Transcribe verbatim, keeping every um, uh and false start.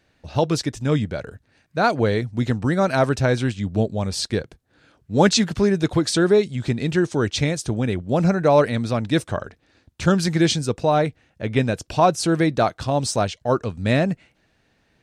Help us get to know you better. That way, we can bring on advertisers you won't want to skip. Once you've completed the quick survey, you can enter for a chance to win a one hundred dollars Amazon gift card. Terms and conditions apply. Again, that's podsurvey.com slash artofman.